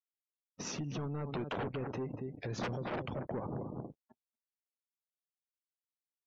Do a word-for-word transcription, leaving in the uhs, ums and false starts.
S'il y en a de trop gâtées, elles seront foutre en quoi?